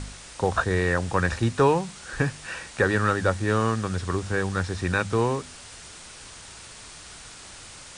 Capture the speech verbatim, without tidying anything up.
coge a un conejito que había en una habitación donde se produce un asesinato